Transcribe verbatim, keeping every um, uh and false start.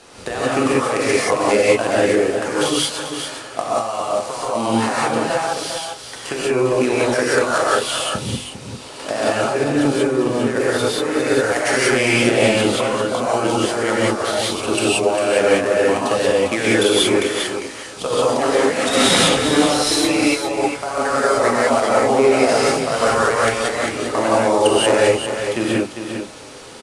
Down to forty-eight hundred coast, uh, from habitats to electric cars. And I've been to their facility, their factory, and some of the was very impressed, which is why I went here this week. So, so I'm very interested to see the founder of my family and my friends from all the way to